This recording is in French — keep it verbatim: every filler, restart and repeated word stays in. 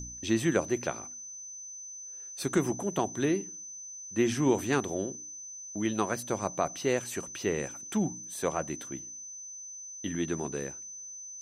Jésus leur déclara : « Ce que vous contemplez, des jours viendront où il n'en restera pas pierre sur pierre, tout sera détruit. » Ils lui demandèrent :